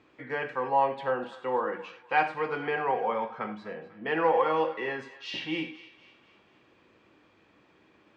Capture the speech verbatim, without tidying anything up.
good for long-term storage. That's where the mineral oil comes in. Mineral oil is cheap.